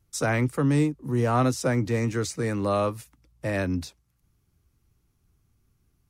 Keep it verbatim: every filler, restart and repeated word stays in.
sang for me. Rihanna sang Dangerously in Love, and